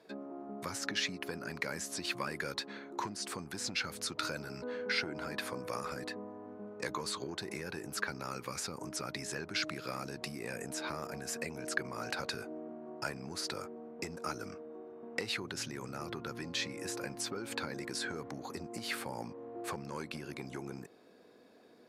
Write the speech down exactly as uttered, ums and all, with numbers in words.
Was geschieht, wenn ein Geist sich weigert, Kunst von Wissenschaft zu trennen, Schönheit von Wahrheit? Er goss rote Erde ins Kanalwasser und sah dieselbe Spirale, die er ins Haar eines Engels gemalt hatte. Ein Muster in allem. Echo des Leonardo da Vinci ist ein zwölfteiliges Hörbuch in Ich-Form vom neugierigen Jungen